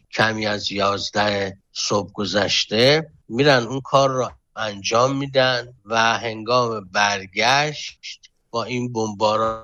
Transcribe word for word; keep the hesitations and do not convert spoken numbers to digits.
کمی از یازده صبح گذشته میرن اون کار رو انجام میدن و هنگام برگشت با این بمباران